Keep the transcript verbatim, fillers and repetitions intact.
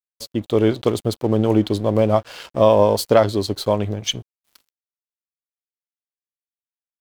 ktoré, ktoré sme spomenuli, to znamená uh, strach zo sexuálnych menšín.